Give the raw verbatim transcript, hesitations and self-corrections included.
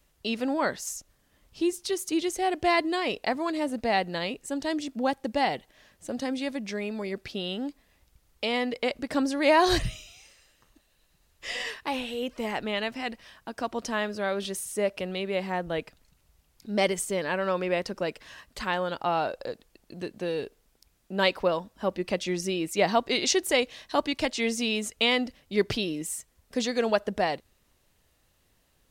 even worse. He's just, he just had a bad night. Everyone has a bad night. Sometimes you wet the bed. Sometimes you have a dream where you're peeing and it becomes a reality. I hate that, man. I've had a couple times where I was just sick and maybe I had like medicine. I don't know. Maybe I took like Tylenol, uh, the, the NyQuil, help you catch your Z's. Yeah, help. It should say help you catch your Z's and your P's because you're going to wet the bed.